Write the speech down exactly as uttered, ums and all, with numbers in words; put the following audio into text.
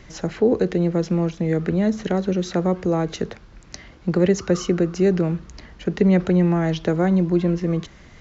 Софу это невозможно ее обнять, сразу же сова плачет и говорит: спасибо деду, что ты меня понимаешь, давай не будем замечать.